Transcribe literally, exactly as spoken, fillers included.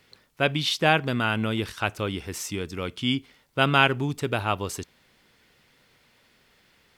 و بیشتر به معنای خطای حسی و ادراکی و مربوط به حواس